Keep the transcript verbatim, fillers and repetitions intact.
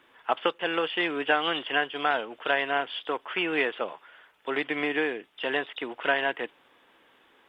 앞서 펠로시 의장은 지난 주말 우크라이나 수도 키이우에서 볼로디미르 젤렌스키 우크라이나 대